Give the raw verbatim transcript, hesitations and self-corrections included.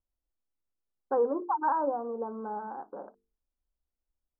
طيب انت بقى يعني لما